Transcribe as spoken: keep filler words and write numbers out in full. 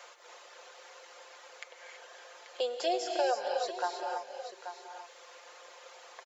Индейская музыка.